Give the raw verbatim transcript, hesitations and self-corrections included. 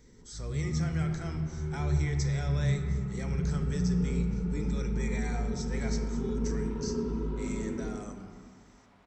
So anytime y'all come out here to L A and y'all want to come visit me, we can go to Big Al's. They got some cool drinks. And um,